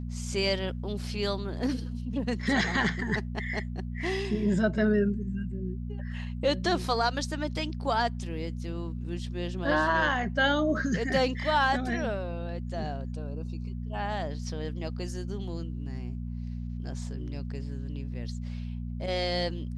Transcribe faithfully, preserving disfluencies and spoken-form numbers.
ser um filme. Exatamente, exatamente. Eu estou a falar, mas também tenho quatro. Eu tenho os meus mais Ah, velhos. então. Eu tenho quatro. Também. Então, então eu não fico atrás. Sou a melhor coisa do mundo, não é? Nossa, a melhor coisa do universo. Ahm,